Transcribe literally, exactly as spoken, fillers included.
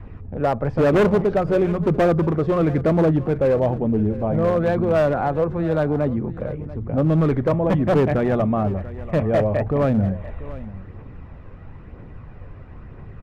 La si Adolfo te cancela y no te paga tu prestación, le quitamos la jipeta ahí abajo cuando vaya. No, de algo, a Adolfo yo le hago una yuca ahí en su casa. No, no, no, le quitamos la jipeta ahí a la mala, ahí abajo. ¿Qué vaina es?